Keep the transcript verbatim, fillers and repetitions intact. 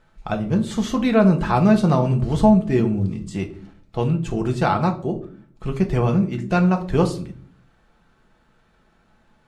아니면 수술이라는 단어에서 나오는 무서움 때문인지 더는 조르지 않았고 그렇게 대화는 일단락 되었습니다.